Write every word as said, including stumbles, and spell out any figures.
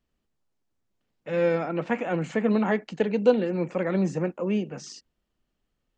آه، انا فاكر، انا مش فاكر منه حاجات كتير جدا لانه متفرج عليه من زمان قوي، بس